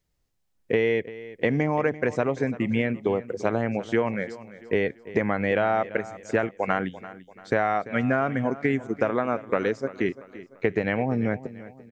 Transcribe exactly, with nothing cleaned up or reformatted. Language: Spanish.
Eh, es mejor expresar los sentimientos, expresar las emociones eh, de manera presencial con alguien. O sea, no hay nada mejor que disfrutar la naturaleza que, que tenemos en nuestra